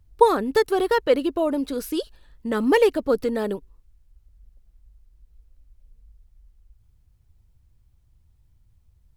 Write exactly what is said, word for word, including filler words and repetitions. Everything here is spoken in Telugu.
అప్పు అంత త్వరగా పెరిగిపోవడం చూసి నమ్మలేకపోతున్నాను!